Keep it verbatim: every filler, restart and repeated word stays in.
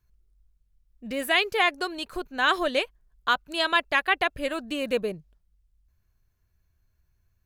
ডিজাইনটা একদম নিখুঁত না হলে আপনি আমার টাকাটা ফেরত দিয়ে দেবেন।